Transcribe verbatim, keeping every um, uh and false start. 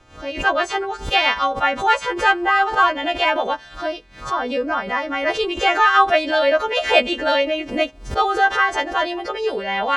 เฮ้ยแต่ว่าฉันว่าแกเอาไปเพราะว่าฉันจำได้ว่าตอนนั้นนะแกบอกว่าเฮ้ยขอยืมหน่อยได้ไหมแล้วทีนี้แกก็เอาไปเลยแล้วก็ไม่เห็นอีกเลยในในตู้เสื้อผ้าฉันตอนนี้มันก็ไม่อยู่แล้วอะ